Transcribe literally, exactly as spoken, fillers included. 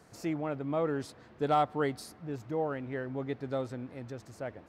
See one of the motors that operates this door in here, and we'll get to those in, in just a second.